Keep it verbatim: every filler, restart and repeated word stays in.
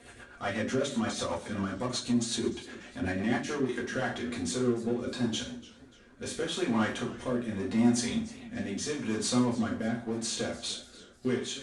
I had dressed myself in my buckskin suit, and I naturally attracted considerable attention, especially when I took part in the dancing and exhibited some of my backwoods steps, which,